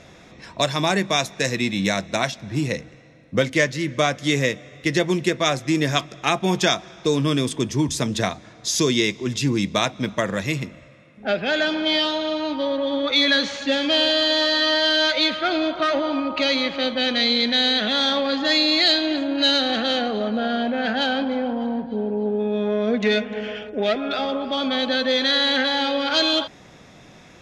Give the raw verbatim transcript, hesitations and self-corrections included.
और हमारे पास तहरीरी याददाश्त भी है। बल्कि अजीब बात यह है कि जब उनके पास दीन हक आ पहुंचा तो उन्होंने उसको झूठ समझा, सो ये एक उलझी हुई बात में पड़ रहे हैं। अफलम यंज़ुरू इला स्समाइ फौक़हुम कैफ़ बनैनाहा व ज़य्यन्नाहा व मा लहा मिन फ़ुरूज वल अर्ज़ मददनाहा व